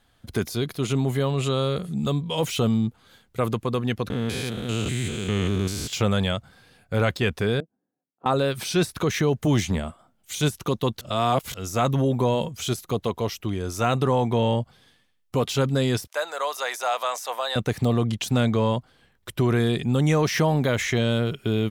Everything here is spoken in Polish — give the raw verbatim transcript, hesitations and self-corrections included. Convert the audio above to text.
Sceptycy, którzy mówią, że no owszem, prawdopodobnie pod strzelenia rakiety, ale wszystko się opóźnia. Wszystko to trwa za długo, wszystko to kosztuje za drogo. Potrzebny jest ten rodzaj zaawansowania technologicznego, który no nie osiąga się